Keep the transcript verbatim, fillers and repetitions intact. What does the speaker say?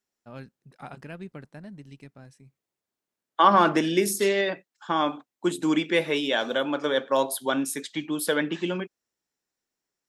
और आगरा भी पड़ता है ना दिल्ली के पास ही। हाँ हाँ, दिल्ली से हाँ कुछ दूरी पे है ही आगरा, मतलब approx one sixty two seventy kilometre.